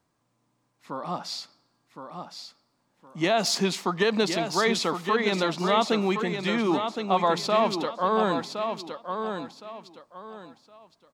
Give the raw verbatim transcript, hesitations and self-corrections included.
For us. For us. Yes, his forgiveness yes, and grace are free, and there's nothing we can do of ourselves to earn.